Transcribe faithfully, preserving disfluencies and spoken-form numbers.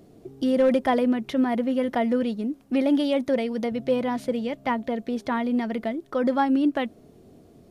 ஈரோடு கலை மற்றும் அறிவியல் கல்லூரியின் விலங்கியல் துறை உதவி பேராசிரியர் டாக்டர் பி ஸ்டாலின் அவர்கள் கொடுவாய் மீன்